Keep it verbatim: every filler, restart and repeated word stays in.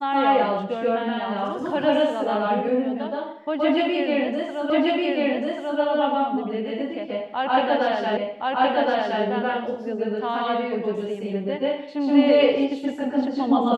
Sar yazmış, görmen lazım. Kara sıralar görünüyor da. Hoca bir girdi, hoca bir girdi, sıralara bakmadı bile, dedi ki arkadaşlar, arkadaşlar ben otuz yıldır tarih hocasıyım dedi. Şimdi hiçbir sıkıntı çıkmaması